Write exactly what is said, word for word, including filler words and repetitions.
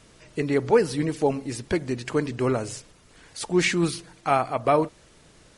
And a boy's uniform is pegged at twenty dollars. School shoes are about